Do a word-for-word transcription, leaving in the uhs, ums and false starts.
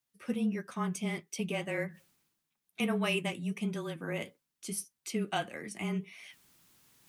putting your content together in a way that you can deliver it just to others. And